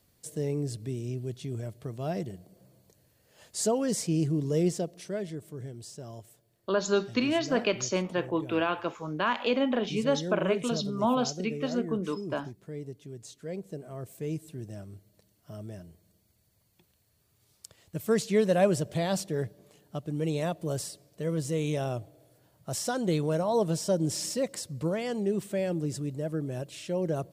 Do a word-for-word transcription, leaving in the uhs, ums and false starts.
things be which you have provided. So is he who lays up treasure for himself. Les doctrines d'aquest centre cultural que fundà eren regides per regles molt estrictes de conducta. We pray that you would strengthen our faith through them. Amen. The first year that I was a pastor up in Minneapolis, there was a uh, a Sunday when all of a sudden six brand new families we'd never met showed up